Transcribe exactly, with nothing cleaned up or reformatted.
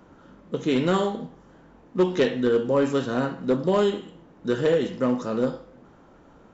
Okay, now look at the boy first ah. The boy, the hair is brown colour.